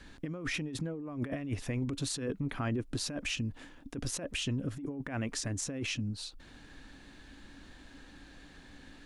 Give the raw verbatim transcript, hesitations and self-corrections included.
Emotion is no longer anything but a certain kind of perception, the perception of the organic sensations.